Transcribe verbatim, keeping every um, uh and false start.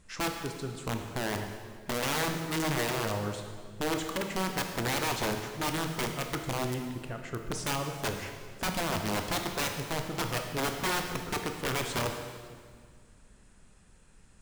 short distance from home, beyond reasonable hours, he was crouching at the water's edge, waiting for an opportunity to capture a piscina of fish, thinking that he would take it back in front of the hut and would cook it for herself.